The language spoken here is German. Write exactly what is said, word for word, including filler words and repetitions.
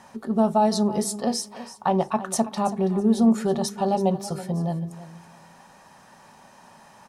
Rücküberweisung ist es, eine akzeptable Lösung für das Parlament zu finden.